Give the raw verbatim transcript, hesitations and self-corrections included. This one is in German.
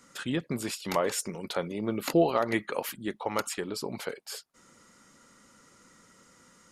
konzentrierten sich die meisten Unternehmen vorrangig auf ihr kommerzielles Umfeld.